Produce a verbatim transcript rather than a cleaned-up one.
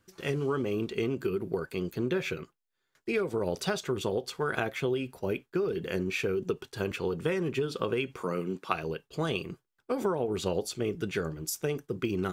and remained in good working condition. The overall test results were actually quite good and showed the potential advantages of a prone pilot plane. Overall results made the Germans think the B